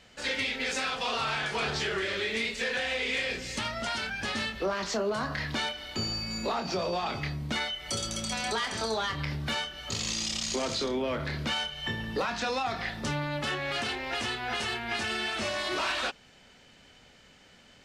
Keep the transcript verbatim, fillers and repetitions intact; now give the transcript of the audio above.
To keep yourself alive, what you really need today is lots of luck. Lots of luck. Lots of luck. Lots of luck. Lots of luck.